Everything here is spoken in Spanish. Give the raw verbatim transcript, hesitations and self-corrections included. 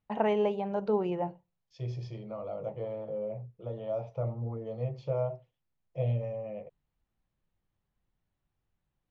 releyendo tu vida. Sí, sí, sí, no, la verdad que la llegada está muy bien hecha. eh,